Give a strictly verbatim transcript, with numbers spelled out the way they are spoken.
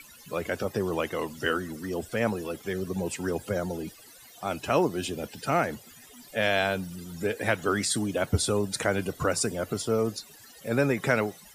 Like, I thought they were like a very real family. Like, they were the most real family on television at the time. And they had very sweet episodes, kind of depressing episodes. And then they kind of